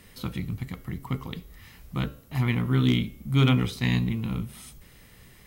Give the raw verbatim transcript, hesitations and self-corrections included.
stuff you can pick up pretty quickly. But having a really good understanding of